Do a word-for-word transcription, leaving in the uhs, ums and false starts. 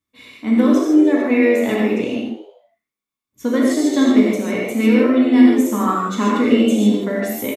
And those will be our prayers every day. So let's just jump into it. Today we're reading out of Psalm chapter eighteen, verse six.